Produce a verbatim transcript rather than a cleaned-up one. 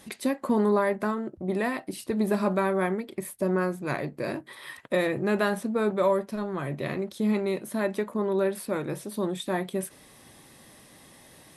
küçük konulardan bile işte bize haber vermek istemezlerdi. Ee, nedense böyle bir ortam vardı yani ki hani sadece konuları söylese sonuçta herkes